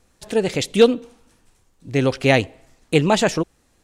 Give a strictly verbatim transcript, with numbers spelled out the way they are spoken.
de gestión de los que hay, el más absoluto.